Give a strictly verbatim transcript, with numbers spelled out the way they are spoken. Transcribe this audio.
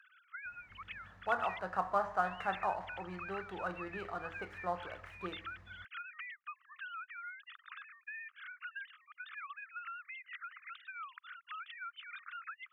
One of the couple's son climbed out of a window to a unit on the sixth floor to escape.